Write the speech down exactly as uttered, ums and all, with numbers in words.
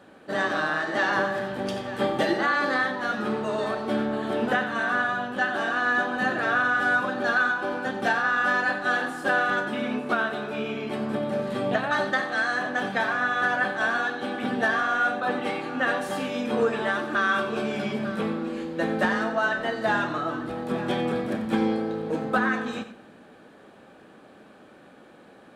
Alaala, dala ng ambon, daang-daang larawan ng nadaraan sa aking paningin. Daan-daan ng karaan, ibinabalik ng simoy ng hangin. Nagtawa na lamang, o bakit